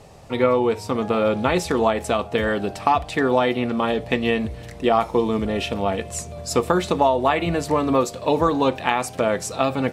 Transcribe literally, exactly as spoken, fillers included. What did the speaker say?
I'm gonna go with some of the nicer lights out there, the top tier lighting in my opinion, the aqua illumination lights. So first of all, lighting is one of the most overlooked aspects of an